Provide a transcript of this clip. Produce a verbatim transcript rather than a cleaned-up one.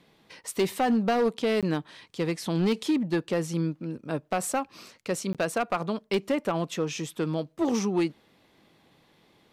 Stéphane Bahoken, qui avec son équipe de Kasim Passa, Kassim Passa, pardon, était à Antioche justement pour jouer.